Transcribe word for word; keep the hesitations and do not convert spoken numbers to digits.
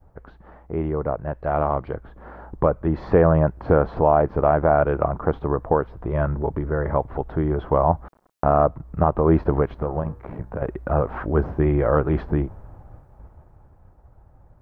A D O dot net data objects. But these salient uh, slides that I've added on Crystal reports at the end will be very helpful to you as well. Uh, not the least of which the link that, uh, with the, or at least the